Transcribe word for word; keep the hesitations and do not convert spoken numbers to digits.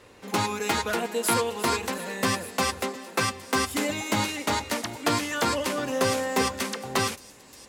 Vorrei parte solo per te. Yeah, mio amore.